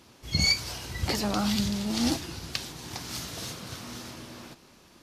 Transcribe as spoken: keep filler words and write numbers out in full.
그럼